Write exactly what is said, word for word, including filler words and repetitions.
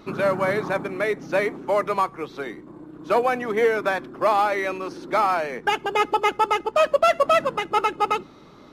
Airways have been made safe for democracy. So when you hear that cry in the sky...